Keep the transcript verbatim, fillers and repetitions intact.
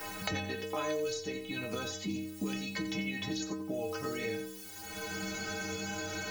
attended Iowa State University, where he continued his football career.